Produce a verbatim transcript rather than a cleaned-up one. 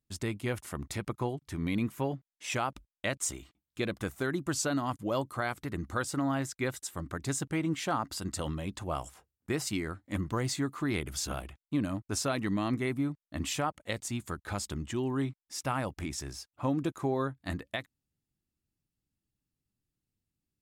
Day gift from typical to meaningful? Shop Etsy. Get up to thirty percent off well-crafted and personalized gifts from participating shops until May twelfth. This year, embrace your creative side. You know, the side your mom gave you. And shop Etsy for custom jewelry, style pieces, home decor, and ex-